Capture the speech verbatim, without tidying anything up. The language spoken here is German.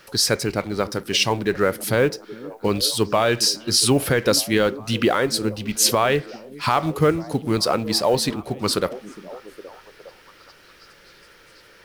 gesettelt hat und gesagt hat, wir schauen, wie der Draft fällt. Und sobald es so fällt, dass wir D B eins oder D B zwei haben können, gucken wir uns an, wie es aussieht und gucken, was wir da